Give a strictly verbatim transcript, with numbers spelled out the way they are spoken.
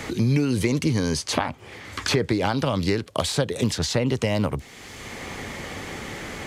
nødvendighedstvang til at bede andre om hjælp, og så er det interessante, der er, når du